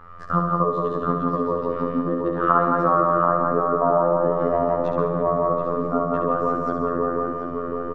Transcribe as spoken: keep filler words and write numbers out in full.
Come close to the door, with hides our hides, all the edge, between them to us is word.